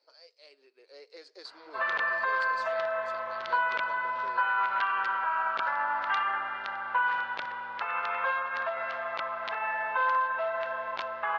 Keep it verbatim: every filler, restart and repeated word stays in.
Es, es muy... Es, es,